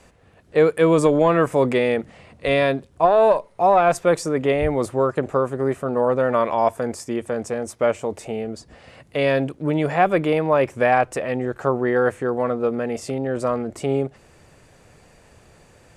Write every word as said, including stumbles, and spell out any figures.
It, it was a wonderful game. And all all aspects of the game was working perfectly for Northern on offense, defense, and special teams. And when you have a game like that to end your career, if you're one of the many seniors on the team,